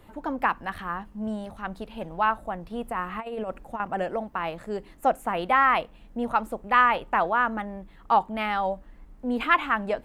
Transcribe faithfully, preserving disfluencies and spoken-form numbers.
ผู้กำกับนะคะมีความคิดเห็นว่าควรที่จะให้ลดความ alert ลงไปคือสดใสได้มีความสุขได้แต่ว่ามันออกแนวมีท่าทางเยอะ